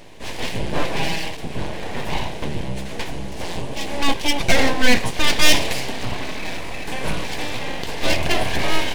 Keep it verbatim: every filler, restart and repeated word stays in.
Making a recording.